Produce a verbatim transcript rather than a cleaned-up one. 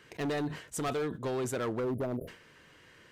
And then some other goalies that are way down